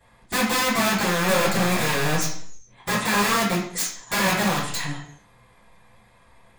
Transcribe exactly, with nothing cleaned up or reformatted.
The dead are is a paradox of laughter.